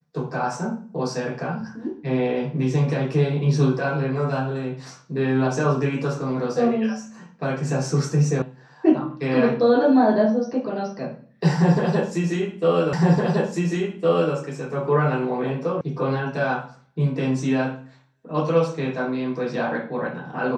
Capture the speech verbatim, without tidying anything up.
tu casa o cerca, Ujú. eh, dicen que hay que insultarle, ¿no? Darle demasiados gritos con Oh, groserías para que se asuste y se vaya. Como Aunque todos los madrazos que conozcas. sí, sí, todos los, sí, sí, todos los que se te ocurran al momento y con alta intensidad. Otros que también pues ya recurren a algo